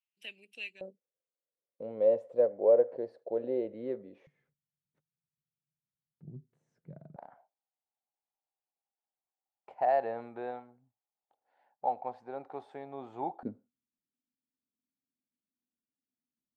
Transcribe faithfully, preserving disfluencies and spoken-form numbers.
É muito legal. Um mestre agora que eu escolheria, bicho. Putz, cara. Caramba. Bom, considerando que eu sou Inuzuka,